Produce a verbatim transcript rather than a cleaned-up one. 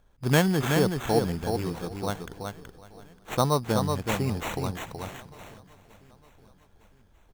The men in the ship told me that he was a collector. Some of them had seen his collection.